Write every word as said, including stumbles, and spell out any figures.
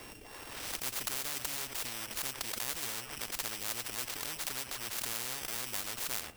It's a great idea to take the audio that's coming out of the virtual instrument to a stereo or mono setup.